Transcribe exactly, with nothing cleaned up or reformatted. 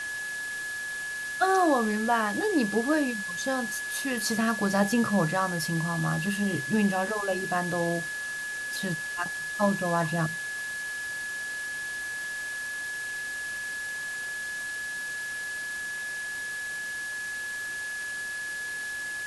嗯，我明白。那你不会有像去其他国家进口这样的情况吗？就是因为你知道肉类一般都是澳洲啊这样。